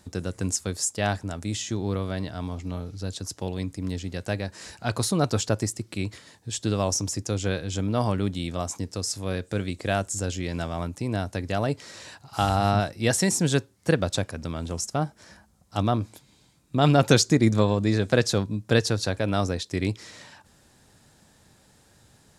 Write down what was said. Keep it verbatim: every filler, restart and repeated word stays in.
teda ten svoj vzťah na vyššiu úroveň a možno začať spolu intimne žiť a tak. A ako sú na to štatistiky, študoval som si to, že, že mnoho ľudí vlastne to svoje prvýkrát zažije na Valentína a tak ďalej. A ja si myslím, že treba čakať do manželstva a mám, mám na to štyri dôvody, že prečo, prečo čakať, naozaj štyri.